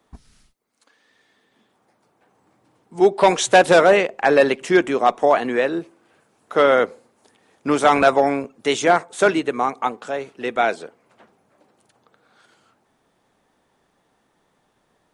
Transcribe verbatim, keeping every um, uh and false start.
Vous constaterez à la lecture du rapport annuel que nous en avons déjà solidement ancré les bases.